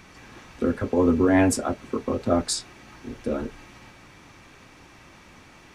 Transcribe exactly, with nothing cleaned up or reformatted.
There are a couple other brands. I prefer Botox. But, uh,